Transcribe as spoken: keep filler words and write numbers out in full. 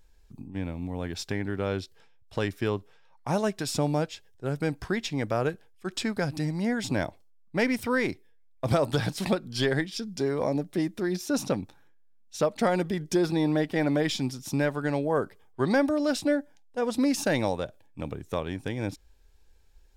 you know, more like a standardized play field. I liked it so much that I've been preaching about it for two goddamn years now, maybe three, about that's what Jerry should do on the P three system. Stop trying to be Disney and make animations. It's never going to work. Remember, listener? That was me saying all that. Nobody thought anything. And it's